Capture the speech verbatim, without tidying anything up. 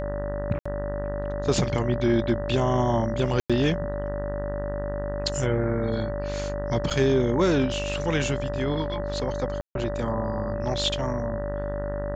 Ça, ça me permet de, de bien, bien me réveiller. Euh, après, euh, ouais, souvent les jeux vidéo, faut savoir qu'après, moi, j'étais un ancien,